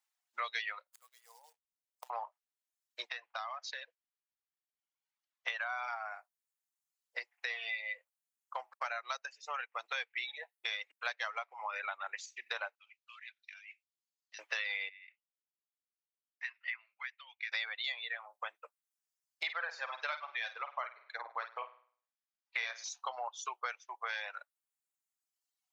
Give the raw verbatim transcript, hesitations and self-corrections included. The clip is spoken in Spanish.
lo que yo, lo que yo como intentaba hacer era este comparar la tesis sobre el cuento de Piglia, que es la que habla como del análisis de las dos historias que hay entre en, en un cuento, o que deberían ir en un cuento, y precisamente La continuidad de los parques, que es un cuento que es como súper, súper